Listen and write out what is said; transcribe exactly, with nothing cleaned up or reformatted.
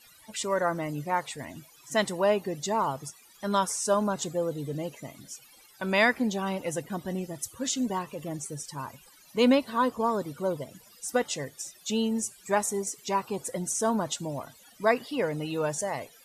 offshored our manufacturing, sent away good jobs, and lost so much ability to make things. American Giant is a company that's pushing back against this tide. They make high-quality clothing, sweatshirts, jeans, dresses, jackets, and so much more, right here in the U S A.